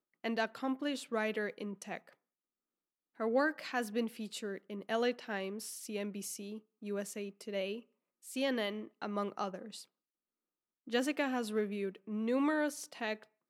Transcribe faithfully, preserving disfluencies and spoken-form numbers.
and accomplished writer in tech. Her work has been featured in L A Times, C N B C, U S A Today, C N N, among others. Jessica has reviewed numerous tech